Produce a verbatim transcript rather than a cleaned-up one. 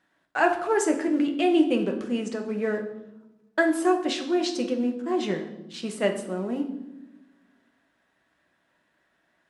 Of course, I couldn't be anything but pleased over your unselfish wish to give me pleasure, she said slowly.